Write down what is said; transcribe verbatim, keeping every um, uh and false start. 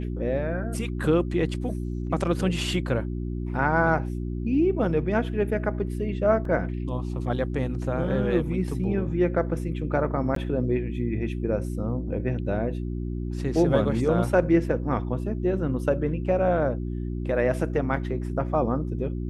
É... Teacup, é tipo uma tradução de xícara. Ah, ih, mano, eu bem acho que já vi a capa disso aí já, cara. Nossa, vale a pena, tá? Não, é, eu é vi muito sim, boa. Eu vi a capa assim, tinha um cara com a máscara mesmo de respiração, é verdade. Você Pô, vai mano, gostar. Eu não sabia se... Não, com certeza, eu não sabia nem que era, que era essa temática aí que você tá falando, entendeu?